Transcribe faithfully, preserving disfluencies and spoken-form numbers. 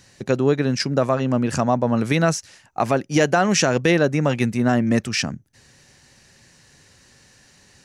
בכדורגל אין שום דבר עם המלחמה במלווינס, אבל ידענו שהרבה ילדים ארגנטינאים מתו שם.